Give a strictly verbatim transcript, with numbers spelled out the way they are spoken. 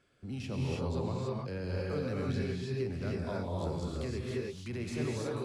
İnşallah o zaman e, önlememizi yeniden almamız gerekir. Bireysel olarak